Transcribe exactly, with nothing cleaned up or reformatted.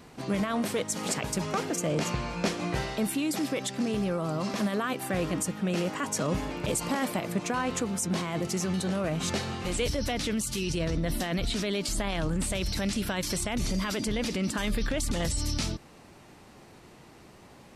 renowned for its protective properties. Infused with rich camellia oil and a light fragrance of camellia petal, it's perfect for dry, troublesome hair that is undernourished. Visit the Bedroom Studio in the Furniture Village sale and save twenty-five percent and have it delivered in time for Christmas.